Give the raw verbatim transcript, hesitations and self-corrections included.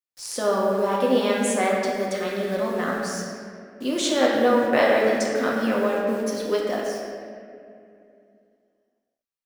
So Raggedy Ann said to the tiny little mouse, "You should have known better than to come here when Boots is with us."